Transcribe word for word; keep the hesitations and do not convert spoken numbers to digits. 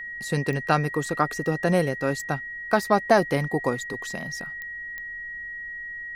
syntynyt tammikuussa kaksituhattaneljätoista, kasvaa täyteen kukoistukseensa.